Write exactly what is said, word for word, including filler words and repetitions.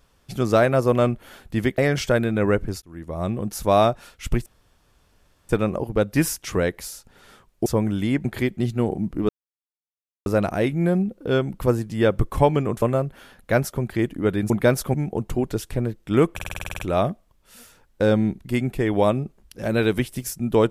nicht nur seiner, sondern die wirklich Meilensteine in der Rap-History waren. Und zwar spricht er dann auch über Diss-Tracks. Und Song Leben geht nicht nur um, über seine eigenen, ähm, quasi die er bekommen, und sondern ganz konkret über den und ganz konkret und Tod des Kenneth Glöckler ähm, gegen K eins, einer der wichtigsten deutschen